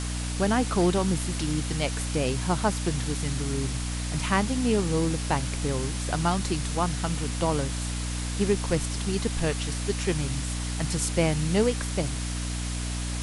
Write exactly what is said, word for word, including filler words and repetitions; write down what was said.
When I called on Missus Lee the next day, her husband was in the room, and handing me a roll of bank bills amounting to one hundred dollars, he requested me to purchase the trimmings and to spare no expense.